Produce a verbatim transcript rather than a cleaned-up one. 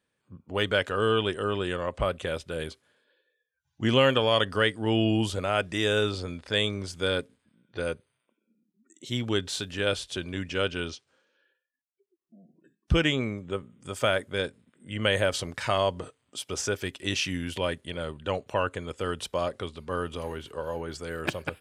way back early, early in our podcast days, we learned a lot of great rules and ideas and things that that he would suggest to new judges, putting the the fact that you may have some Cobb specific issues, like, you know, don't park in the third spot because the birds always are always there or something.